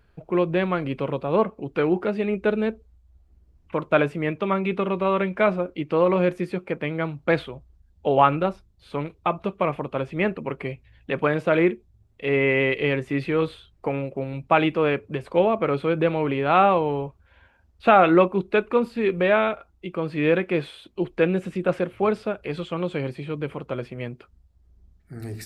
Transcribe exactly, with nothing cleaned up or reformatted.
músculos de manguito rotador. Usted busca así en internet fortalecimiento manguito rotador en casa y todos los ejercicios que tengan peso o bandas son aptos para fortalecimiento porque le pueden salir eh, ejercicios con, con un palito de, de escoba, pero eso es de movilidad o... O sea, lo que usted consi- vea y considere que s- usted necesita hacer fuerza, esos son los ejercicios de fortalecimiento.